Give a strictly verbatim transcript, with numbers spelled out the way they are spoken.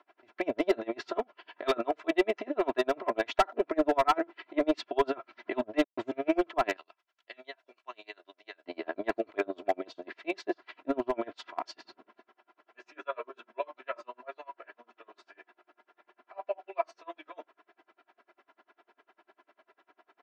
pedir a demissão, ela não foi demitida, não tem nenhum problema. Está cumprindo o horário e a minha esposa, eu devo muito a ela. É minha companheira do dia a dia, é minha companheira nos momentos difíceis e nos momentos fáceis. Nesse bloco de ação, mais uma pergunta para você. A população, digamos,